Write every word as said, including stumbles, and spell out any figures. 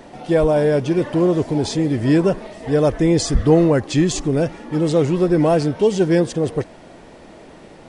que ela é a diretora do Comecinho de Vida e ela tem esse dom artístico, né? E nos ajuda demais em todos os eventos que nós participamos.